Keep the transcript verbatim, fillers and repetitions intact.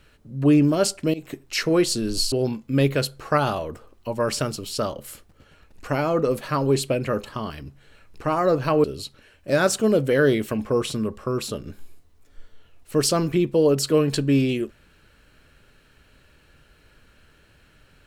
We must make choices that will make us proud of our sense of self, proud of how we spent our time, proud of how it is. And that's going to vary from person to person. For some people, it's going to be